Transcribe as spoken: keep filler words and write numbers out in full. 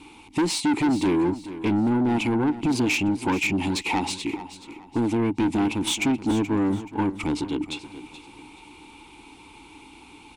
This you can do in no matter what position fortune has cast you, whether it be that of street laborer or president.